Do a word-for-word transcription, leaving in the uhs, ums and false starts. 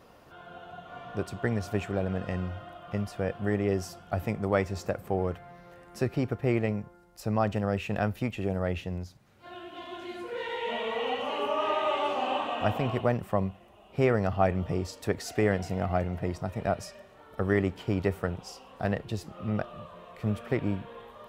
That to bring this visual element in into it really is, I think, the way to step forward, to keep appealing to my generation and future generations. I think it went from hearing a Haydn piece to experiencing a Haydn piece, and I think that's a really key difference, and it just completely